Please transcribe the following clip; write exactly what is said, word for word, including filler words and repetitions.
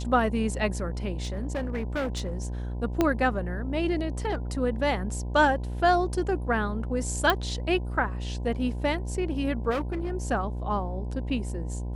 By these exhortations and reproaches, the poor governor made an attempt to advance, but fell to the ground with such a crash that he fancied he had broken himself all to pieces.